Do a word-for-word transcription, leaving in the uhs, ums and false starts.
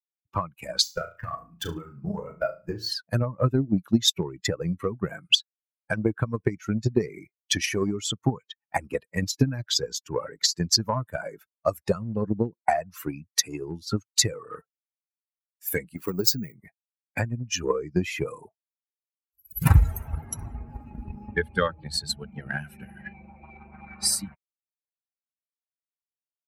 podcast dot com to learn more about this and our other weekly storytelling programs. And become a patron today to show your support and get instant access to our extensive archive of downloadable ad-free tales of terror. Thank you for listening and enjoy the show. If darkness is what you're after, seek